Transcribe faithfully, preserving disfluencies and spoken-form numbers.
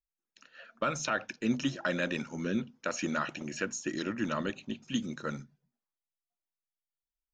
Wann sagt endlich einer den Hummeln, dass sie nach dem Gesetz der Aerodynamik nicht fliegen können?